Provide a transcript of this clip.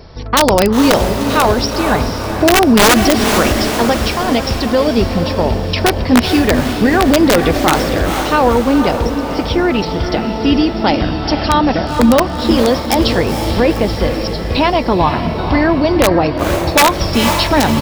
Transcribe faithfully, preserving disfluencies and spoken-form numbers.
alloy wheels, power steering, four-wheel disc brakes, electronic stability control, trip computer, rear window defroster, power windows, security system, C D player, tachometer, remote keyless entry, brake assist, panic alarm, rear window wiper, cloth seat trim.